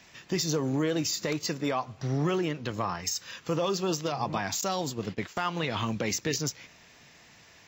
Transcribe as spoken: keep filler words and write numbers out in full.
This is a really state-of-the-art, brilliant device for those of us that are by ourselves with a big family, a home-based business.